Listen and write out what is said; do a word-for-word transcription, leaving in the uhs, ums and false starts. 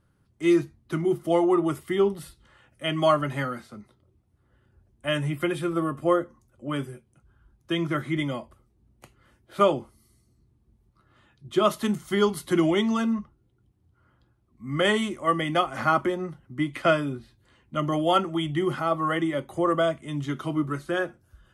is to move forward with Fields and Marvin Harrison. And he finishes the report with things are heating up. So, Justin Fields to New England may or may not happen because, number one, we do have already a quarterback in Jacoby Brissett.